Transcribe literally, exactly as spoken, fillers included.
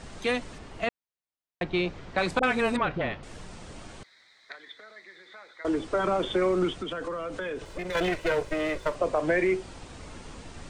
Και καλησπέρα κύριε Δήμαρχε. Καλησπέρα και σε εσάς. Καλησπέρα σε όλους τους ακροατές. Είναι αλήθεια ότι σε αυτά τα μέρη